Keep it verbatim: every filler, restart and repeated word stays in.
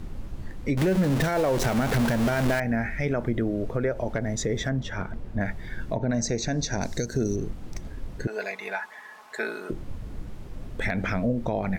อีกเรื่องหนึ่งถ้าเราสามารถทำการบ้านได้นะให้เราไปดูเขาเรียก organization chart นะ organization chart ก็คือคืออะไรดีล่ะคือแผนผังองค์กร